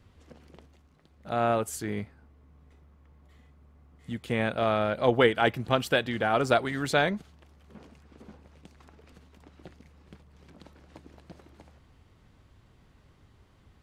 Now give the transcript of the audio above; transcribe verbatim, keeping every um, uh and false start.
Uh, let's see. You can't, uh... Oh, wait, I can punch that dude out? Is that what you were saying?